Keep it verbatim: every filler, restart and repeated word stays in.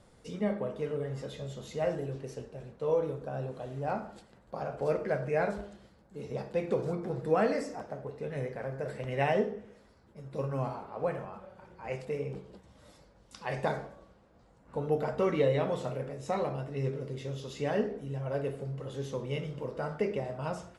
cualquier organización social de lo que es el territorio en cada localidad, para poder plantear desde aspectos muy puntuales hasta cuestiones de carácter general en torno a, a bueno, a, a, este, a esta convocatoria, digamos, a repensar la matriz de protección social, y la verdad que fue un proceso bien importante que además